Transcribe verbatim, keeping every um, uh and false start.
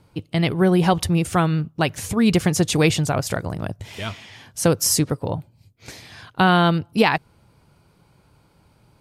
And it really helped me from like three different situations I was struggling with. Yeah. So it's super cool. Um, yeah.